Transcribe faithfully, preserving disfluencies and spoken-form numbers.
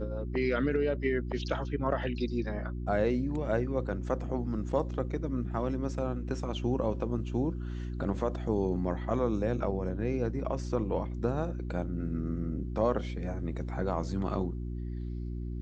بيعملوا ايه، بي- بيفتحوا فيه مراحل جديدة يعني. ايوه ايوه، كان فتحوا من فترة كده، من حوالي مثلا تسع شهور او تمن شهور. كانوا فتحوا المرحلة اللي هي الاولانية دي اصلا لوحدها، كان طرش يعني، كانت حاجة عظيمة قوي.